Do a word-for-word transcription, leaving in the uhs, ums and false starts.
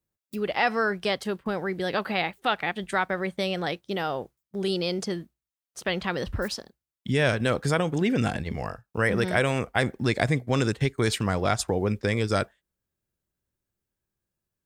you would ever get to a point where you'd be like, okay, I fuck, I have to drop everything and like, you know, lean into spending time with this person. Yeah, no, because I don't believe in that anymore. Right. Mm-hmm. Like, I don't I like I think one of the takeaways from my last whirlwind thing is that